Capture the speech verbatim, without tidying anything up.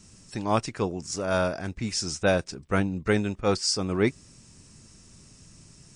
articles uh, and pieces that Brendan posts on the rig.